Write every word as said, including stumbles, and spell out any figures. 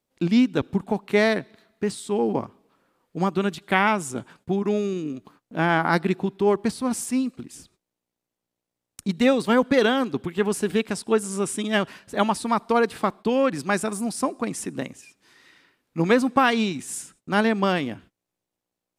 lida por qualquer pessoa. Uma dona de casa, por um ah, agricultor, pessoas simples. E Deus vai operando, porque você vê que as coisas assim, é, é uma somatória de fatores, mas elas não são coincidências. No mesmo país, na Alemanha,